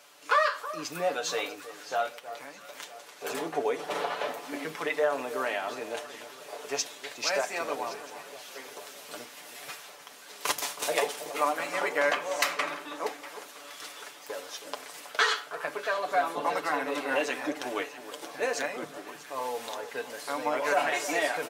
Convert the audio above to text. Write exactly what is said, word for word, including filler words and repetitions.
he's never seen. So, okay. He's a good boy. We can put it down on the ground in the just distract. Where's the other one? Okay. Blimey, here we go. Oh. Okay, put it down on the ground. On the ground. On the ground. There's a good boy. There's okay. a good boy. Oh my goodness. Oh my goodness. Now,